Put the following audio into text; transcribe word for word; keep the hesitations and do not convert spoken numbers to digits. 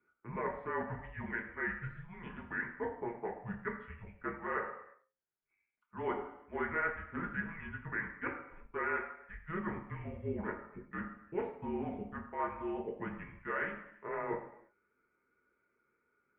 Làm sao trong video ngày hôm nay tôi sẽ hướng dẫn cho bạn tốt hoàn toàn về cách sử dụng Canva. Rồi, ngoài ra thì tôi sẽ hướng dẫn cho các bạn cách chúng ta thiết kế ra một cái logo này, một cái poster, một cái banner hoặc là những cái uh,